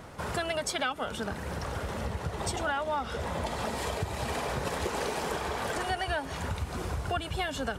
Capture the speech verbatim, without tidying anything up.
跟那个切凉粉似的，切出来哇，跟个那个玻璃片似的。